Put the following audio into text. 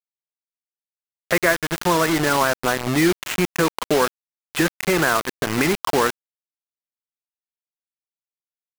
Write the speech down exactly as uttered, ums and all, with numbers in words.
Hey guys, I just want to let you know I have my new Keto course just came out. It's a mini course.